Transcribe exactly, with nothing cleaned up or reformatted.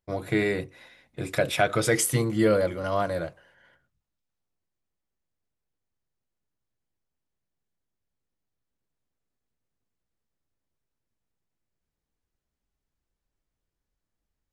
Como que el cachaco se extinguió de alguna manera.